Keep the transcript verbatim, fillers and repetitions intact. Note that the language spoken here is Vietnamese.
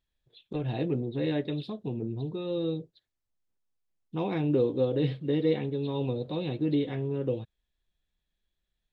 Cơ thể mình phải ờ, chăm sóc mà mình không có nấu ăn được, ờ, để để để ăn cho ngon mà tối ngày cứ đi ăn đồ